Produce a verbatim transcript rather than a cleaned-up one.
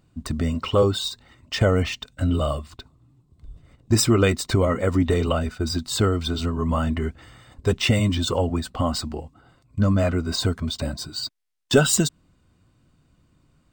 to being close, cherished, and loved. This relates to our everyday life as it serves as a reminder that change is always possible, no matter the circumstances. Just as